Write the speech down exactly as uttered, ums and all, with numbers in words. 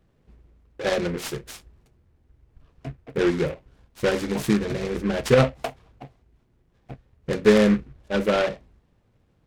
pad number six. There we go. So as you can see, the names match up. And then as I